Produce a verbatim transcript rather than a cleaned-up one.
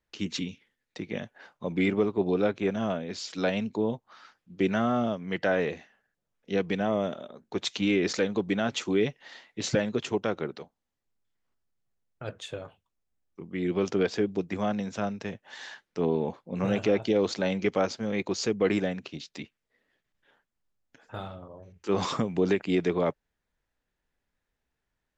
खींची। ठीक है। और बीरबल को बोला कि ना इस लाइन को बिना मिटाए या बिना कुछ किए, इस लाइन को बिना छुए इस लाइन को छोटा कर दो। अच्छा। तो बीरबल तो वैसे भी बुद्धिमान इंसान थे, तो उन्होंने हाँ क्या हाँ किया, उस लाइन के पास में एक उससे बड़ी लाइन खींच दी। हाँ। तो बोले कि ये देखो आप